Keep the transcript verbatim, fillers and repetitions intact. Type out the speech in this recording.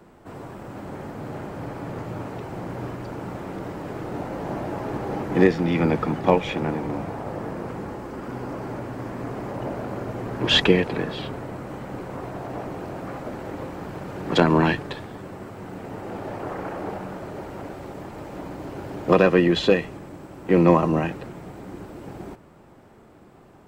It isn't even a compulsion anymore. I'm scared, Liz. But I'm right. Whatever you say, you know I'm right.